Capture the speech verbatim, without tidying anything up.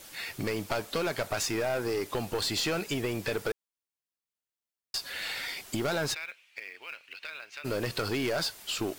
Me impactó la capacidad de composición y de interpretación. Y va a lanzar, eh, bueno, lo están lanzando en estos días, su